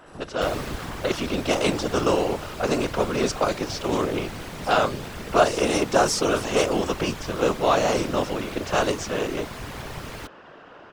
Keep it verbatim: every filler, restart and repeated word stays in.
But um, if you can get into the lore, I think it probably is quite a good story. Um, but it, it does sort of hit all the beats of a Y A novel. You can tell it's a, it,